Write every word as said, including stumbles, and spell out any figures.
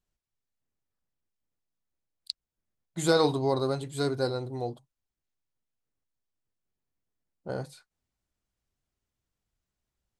Güzel oldu bu arada. Bence güzel bir değerlendirme oldu. Evet.